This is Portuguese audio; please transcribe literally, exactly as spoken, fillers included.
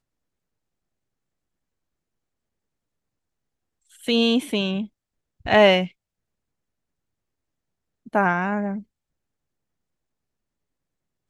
Sim, sim. É, tá.